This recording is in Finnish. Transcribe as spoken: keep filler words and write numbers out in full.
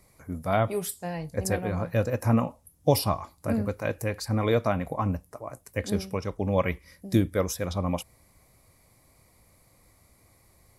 hyvää. Just näin. Että et, et hän osaa, tai mm. niin kuin, että, että eikö hänellä ole jotain niin kuin annettavaa. Että eikö mm. jos olisi joku nuori tyyppi ollut siellä sanomassa,